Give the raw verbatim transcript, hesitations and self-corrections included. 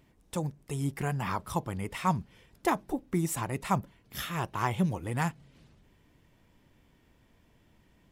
จงตีกระหนาบเข้าไปในถ้ำจับพวกปีศาจในถ้ำฆ่าตายให้หมดเลยนะ